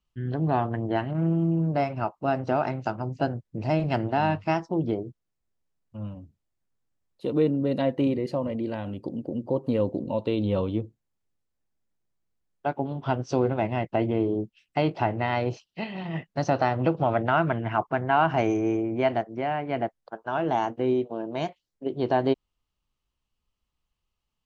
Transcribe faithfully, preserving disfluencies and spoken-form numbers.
Ừm, đúng rồi, mình vẫn đang học bên chỗ an toàn thông tin, mình thấy ngành Ừ. đó khá thú vị. Ừ. Chứ bên bên i tê đấy sau này đi làm thì cũng cũng code nhiều, cũng o tê nhiều chứ. Nó cũng hên xui đó bạn ơi, tại vì thấy thời nay nó sao ta, lúc mà mình nói mình học bên đó thì gia đình với gia đình mình nói là đi mười mét, đi gì ta, đi